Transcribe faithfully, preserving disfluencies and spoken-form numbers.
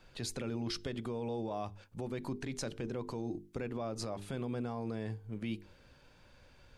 kde strelil už päť gólov a vo veku tridsaťpäť rokov predvádza fenomenálne výkony.